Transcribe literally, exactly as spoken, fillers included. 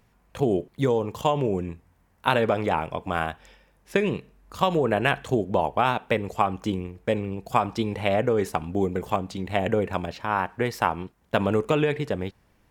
ถูกโยนข้อมูลอะไรบางอย่างออกมาซึ่งข้อมูลนั้นนะถูกบอกว่าเป็นความจริงเป็นความจริงแท้โดยสมบูรณ์เป็นความจริงแท้โดยธรรมชาติด้วยซ้ำแต่มนุษย์ก็เลือกที่จะไม่